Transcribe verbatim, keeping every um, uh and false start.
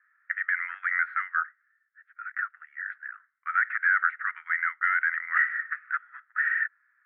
Have you been mulling this over? It's been a couple of years now. Well, that cadaver's probably no good anymore.